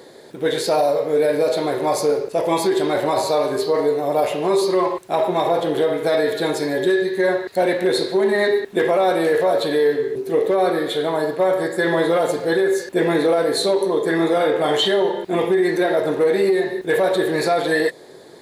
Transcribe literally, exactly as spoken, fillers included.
După ce s-a realizat cea mai frumoasă, s-a construit cea mai frumoasă sală de sport din orașul nostru, acum facem și abilitarea eficiență energetică, care presupune reparare, facere trotuare și așa mai departe, termoizolație pereți, termoizolare soclu, termoizolare planșeu, înlocuire întreaga tâmplărie, refacere finisaje